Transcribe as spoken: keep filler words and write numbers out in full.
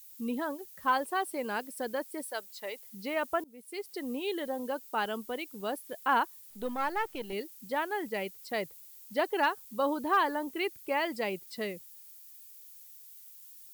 निहंग खालसा सेनाक सदस्यसभ छथि जे अपन विशिष्ट नील रङ्गक पारम्परिक वस्त्र आ दुमाला के लेल जानल जाइत छथि जकरा बहुधा अलङ्कृत कयल जाइत छै।